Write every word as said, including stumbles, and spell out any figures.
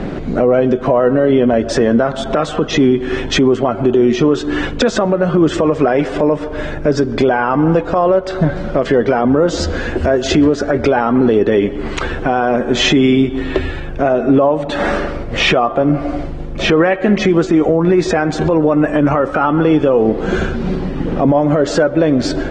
around the corner, you might say, and that's that's what she she was wanting to do. She was just someone who was full of life, full of, as a glam they call it, if you're glamorous. Uh, she was a glam lady. Uh, she uh, loved shopping. She reckoned she was the only sensible one in her family, though, among her siblings,